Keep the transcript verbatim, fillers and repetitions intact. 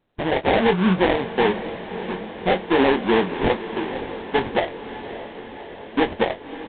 All of you guys calculate your